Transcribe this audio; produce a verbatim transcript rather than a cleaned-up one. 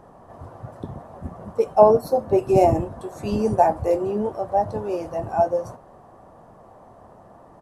They also began to feel that they knew a better way than others.